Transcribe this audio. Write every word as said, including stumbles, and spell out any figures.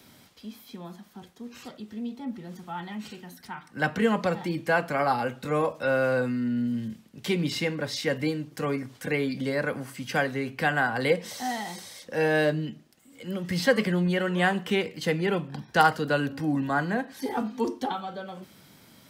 sa far tutto. I primi tempi non sapeva neanche cascare. La prima partita, eh. tra l'altro, ehm, che mi sembra sia dentro il trailer ufficiale del canale, eh. ehm, non, pensate che non mi ero neanche, cioè mi ero buttato dal pullman. Si era buttato, madonna.